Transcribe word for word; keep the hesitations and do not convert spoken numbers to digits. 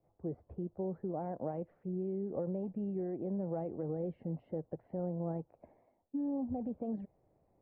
with people who aren't right for you, or maybe you're in the right relationship but feeling like hmm, maybe things